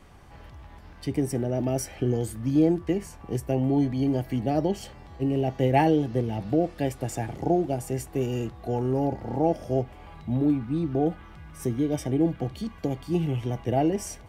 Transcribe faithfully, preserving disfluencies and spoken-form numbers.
Chéquense nada más los dientes, están muy bien afilados. En el lateral de la boca, estas arrugas, este color rojo muy vivo, se llega a salir un poquito aquí en los laterales.